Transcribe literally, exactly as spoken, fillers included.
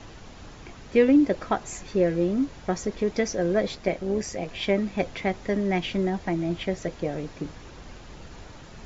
During the court's hearing, prosecutors alleged that Wu's actions had threatened national financial security.